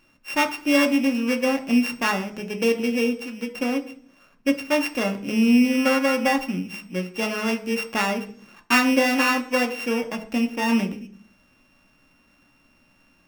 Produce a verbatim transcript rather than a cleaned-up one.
Such fear did his vigor inspire to the deadly rage of the church, which festered in innumerable dozens, this generous disguise under an outward show of conformity.